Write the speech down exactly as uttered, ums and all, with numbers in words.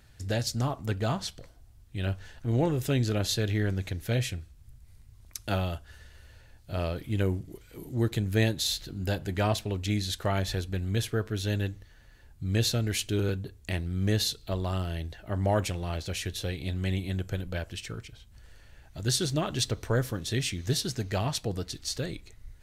That's not the gospel. You know, I mean, one of the things that I said here in the confession, uh, uh, you know, we're convinced that the gospel of Jesus Christ has been misrepresented, misunderstood, and misaligned, or marginalized, I should say, in many independent Baptist churches. Uh, this is not just a preference issue. This is the gospel that's at stake.